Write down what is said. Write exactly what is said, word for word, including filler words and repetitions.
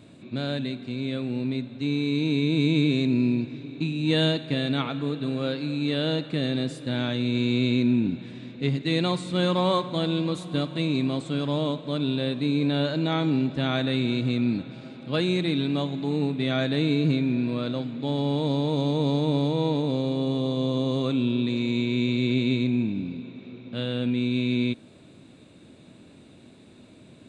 مالك يوم الدين إياك نعبد وإياك نستعين اهدنا الصراط المستقيم صراط الذين أنعمت عليهم غير المغضوب عليهم ولا الضالين آمين.